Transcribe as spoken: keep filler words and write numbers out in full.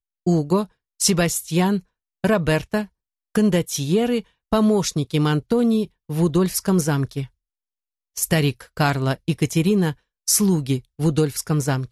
Уго, Себастьян, Роберто, кондотьеры, помощники Монтони в Удольфском замке. Старик Карло и Катерина – слуги в Удольфском замке.